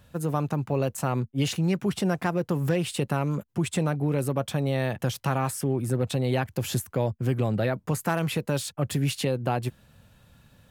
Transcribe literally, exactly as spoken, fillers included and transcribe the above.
Bardzo wam tam polecam. Jeśli nie pójście na kawę, to wejście tam, pójście na górę, zobaczenie też tarasu i zobaczenie, jak to wszystko wygląda. Ja postaram się też oczywiście dać